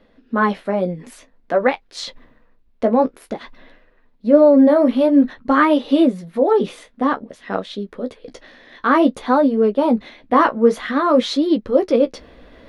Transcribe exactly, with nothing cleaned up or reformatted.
My friends, the wretch, the monster, you'll know him by his voice. That was how she put it. I tell you again, that was how she put it.